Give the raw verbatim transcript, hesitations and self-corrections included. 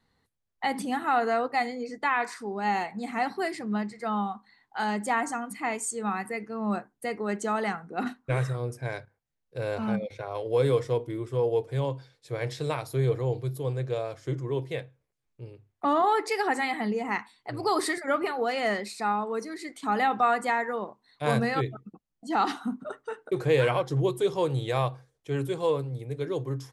哎，挺好的，我感觉你是大厨哎，你还会什么这种呃家乡菜系吗？再跟我再给我教两个。家乡菜，呃，还嗯，有啥？我有时候，比如说我朋友喜欢吃辣，所以有时候我们会做那个水煮肉片。嗯哦，这个好像也很厉害。哎，不嗯，过我水煮肉片我也烧，我就是调料包加肉，我哎，没有对，技巧。就可以。然后只不过最后你要，就是最后你那个肉不是出